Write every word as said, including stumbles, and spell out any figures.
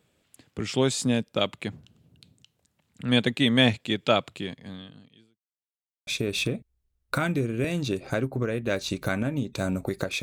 Пришлось снять тапки. У меня такие мягкие тапки. She she kandi renje hari kubura idacikana n'itanu kwikasha